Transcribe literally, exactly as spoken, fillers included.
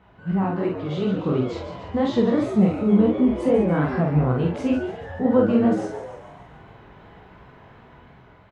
Radojke Živković, naše vrsne umetnice na harmonici, uvodi nas